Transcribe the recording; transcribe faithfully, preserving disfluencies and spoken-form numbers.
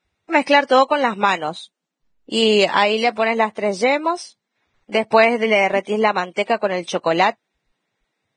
Mezclar todo con las manos. Y ahí le pones las tres yemas. Después le derretís la manteca con el chocolate.